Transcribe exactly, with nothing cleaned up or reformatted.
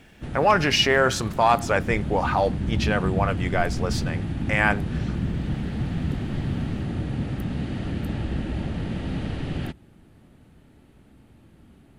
I want to just share some thoughts that I think will help each and every one of you guys listening. And